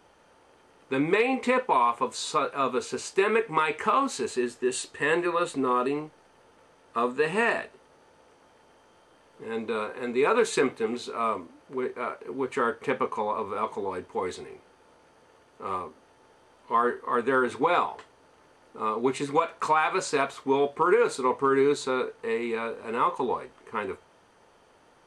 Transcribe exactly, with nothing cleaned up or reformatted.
The main tip-off of, of a systemic mycosis is this pendulous nodding of the head. And, uh, and the other symptoms um, which, uh, which are typical of alkaloid poisoning uh, are, are there as well, uh, which is what claviceps will produce. It'll produce a, a, uh, an alkaloid kind of